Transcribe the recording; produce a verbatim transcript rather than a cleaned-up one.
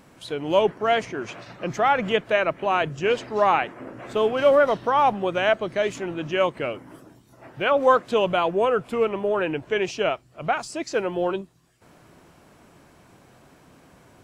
and low pressures and try to get that applied just right so we don't have a problem with the application of the gel coat. They'll work till about one or two in the morning and finish up. About six in the morning,